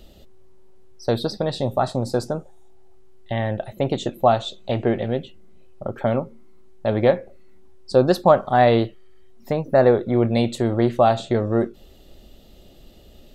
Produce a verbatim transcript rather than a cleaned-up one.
So it's just finishing flashing the system, and I think it should flash a boot image or a kernel. There we go. So at this point, I think that it, you would need to reflash your root